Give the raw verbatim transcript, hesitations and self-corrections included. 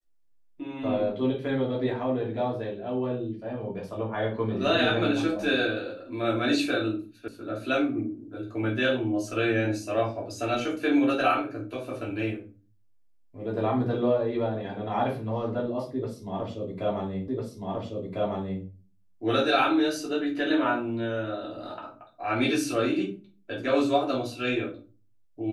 امم. فطول الفيلم بقى بيحاولوا يرجعوا زي الاول، فاهم، وبيحصل لهم حاجات كوميدي، لا يا فيلم عم انا جامد شفت، والله. ما- ماليش في ال- في في الافلام الكوميديه المصريه يعني الصراحه، بس انا شفت فيلم ولاد العم كان تحفه فنيه. ولاد العم ده اللي هو ايه بقى؟ يعني انا عارف ان هو ده الاصلي، بس ما اعرفش هو بيتكلم عن ايه، بس ما اعرفش هو بيتكلم عن ايه. ولاد العم يس ده بيتكلم عن آه، عميل اسرائيلي اتجوز واحده مصريه،